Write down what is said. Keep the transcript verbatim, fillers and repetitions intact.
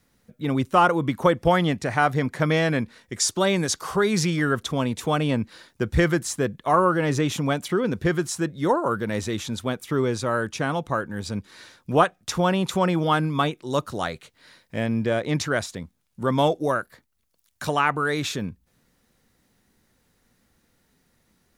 You know, we thought it would be quite poignant to have him come in and explain this crazy year of twenty twenty and the pivots that our organization went through and the pivots that your organizations went through as our channel partners and what twenty twenty-one might look like. And uh, interesting, remote work, collaboration,